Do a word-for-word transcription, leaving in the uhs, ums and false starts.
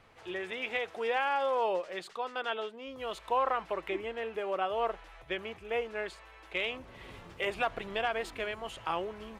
Les dije, cuidado, escondan a los niños, corran porque viene el devorador de mid laners. Kayn, es la primera vez que vemos a un